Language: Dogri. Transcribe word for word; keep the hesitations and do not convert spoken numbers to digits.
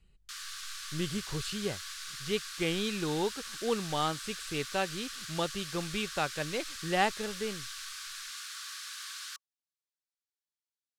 मिगी खुशी ऐ जे केईं लोक हून मानसिक सेह्ता गी मती गंभीरता कन्नै लै करदे न।